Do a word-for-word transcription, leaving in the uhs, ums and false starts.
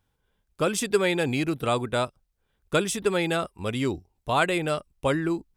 కలుషితమైన నీరు త్రాగుట, కలుషితమైన మరియు పాడైన పళ్ళు